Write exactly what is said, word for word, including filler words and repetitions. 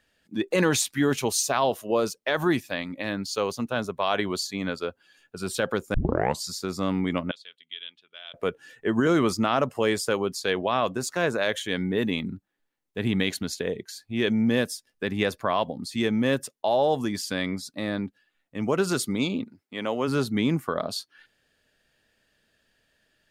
the inner spiritual self was everything. And so sometimes the body was seen as a as a separate thing. Narcissism, we don't necessarily have to get into that, but it really was not a place that would say, wow, this guy is actually admitting that he makes mistakes. He admits that he has problems. He admits all of these things. And and what does this mean? You know, what does this mean for us?